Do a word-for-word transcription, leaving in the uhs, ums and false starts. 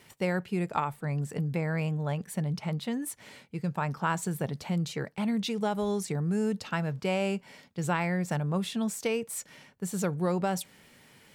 therapeutic offerings in varying lengths and intentions. You can find classes that attend to your energy levels, your mood, time of day, desires, and emotional states. This is a robust